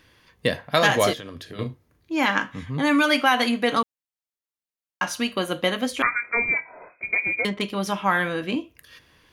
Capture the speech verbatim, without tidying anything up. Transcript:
Yeah, I like That's watching it. them too. Yeah, mm-hmm. and I'm really glad that you've been open. Last week was a bit of a struggle. I didn't think it was a horror movie.